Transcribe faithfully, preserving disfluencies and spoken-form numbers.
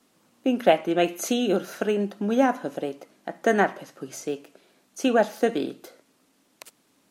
Fi'n credu mai ti yw'r ffrind mwyaf hyfryd, a dyna'r peth pwysig. Ti werth y byd.